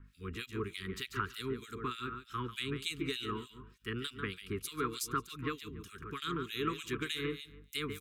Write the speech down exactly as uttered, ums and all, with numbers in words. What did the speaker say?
म्हज्या भुरग्यांचे खातें उगडपाक हांव बँकेत गेल्लों तेन्ना बँकेचो वेवस्थापक ज्या उद्धटपणान उलयलो म्हजे कडेन तें